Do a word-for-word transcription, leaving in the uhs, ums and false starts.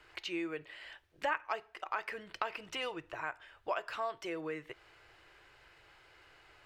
f***ed you, and that I, I can I can deal with that. What I can't deal with